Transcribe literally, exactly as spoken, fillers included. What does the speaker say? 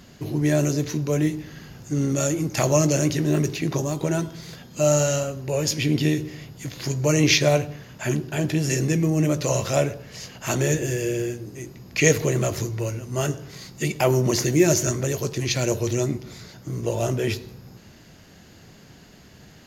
خوبی از فوتبالی و این توان دارن که میتونن به تیم کمک کنن و باعث میشه که فوتبال این شهر همینطوری زنده بمونه و تا آخر همه کیف کنیم با فوتبال. من یک ابو مسلمی هستم ولی خود تیم شهر خودران واقعا بهش